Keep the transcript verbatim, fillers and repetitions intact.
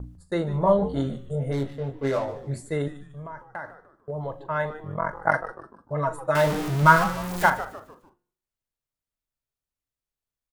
say monkey in Haitian Creole. You say macaque. One more time, macaque. One last time, macaque.